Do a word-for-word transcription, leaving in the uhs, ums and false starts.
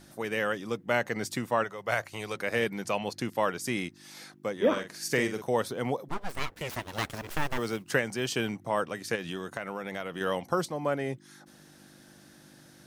halfway there. You look back and it's too far to go back, and you look ahead and it's almost too far to see. But you're yeah. like, stay the course. And what, what was that piece of it like? Because I'm sure there was a transition part. Like you said, you were kind of running out of your own personal money.